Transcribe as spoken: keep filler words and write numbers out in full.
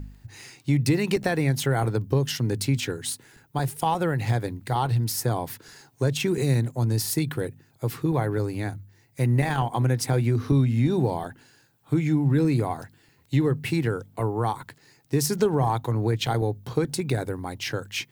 You didn't get that answer out of the books from the teachers. My Father in heaven, God himself, let you in on this secret of who I really am. And now I'm going to tell you who you are, who you really are. You are Peter, a rock. This is the rock on which I will put together my church,